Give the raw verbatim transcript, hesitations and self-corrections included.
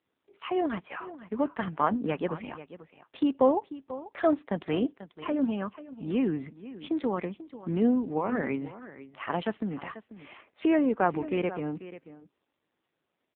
사용하죠. 이것도 한번 이야기해 보세요. People constantly 사용해요. Use 신조어를 new words. 잘하셨습니다. 수요일과 목요일에 배운